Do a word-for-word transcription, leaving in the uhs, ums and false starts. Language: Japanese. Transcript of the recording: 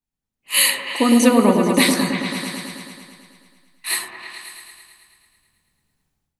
根性論みたいな。